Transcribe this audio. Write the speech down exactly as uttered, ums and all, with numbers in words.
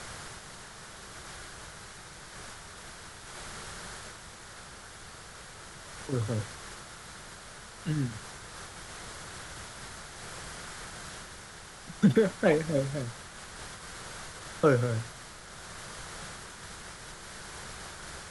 はいはい。うん。はいはいはい。はいはい。